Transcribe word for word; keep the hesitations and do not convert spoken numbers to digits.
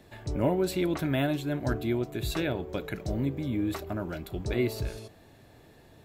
nor was he able to manage them or deal with their sale, but could only be used on a rental basis.